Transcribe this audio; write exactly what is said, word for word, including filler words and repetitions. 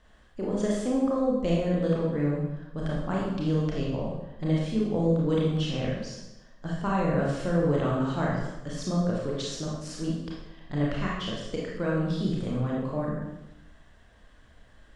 It was a single bare little room with a white deal table and a few old wooden chairs, a fire of fir wood on the hearth, the smoke of which smelt sweet, and a patch of thick-growing heath in one corner.